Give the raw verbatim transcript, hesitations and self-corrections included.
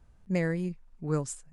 Mary Wilson.